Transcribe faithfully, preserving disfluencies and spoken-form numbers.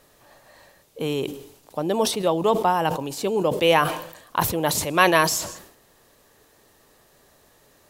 Eh, cuando hemos ido a Europa, a la Comisión Europea, hace unas semanas,